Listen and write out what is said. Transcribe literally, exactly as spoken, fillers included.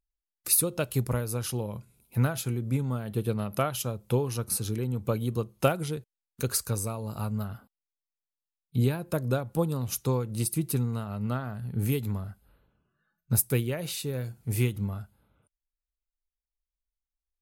Все так и произошло. И наша любимая тетя Наташа тоже, к сожалению, погибла так же, как сказала она. Я тогда понял, что действительно она ведьма. Настоящая ведьма.